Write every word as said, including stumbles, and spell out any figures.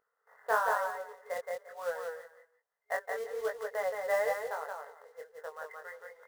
Sighed at his words, as if he would beg very sorry to give so much grief.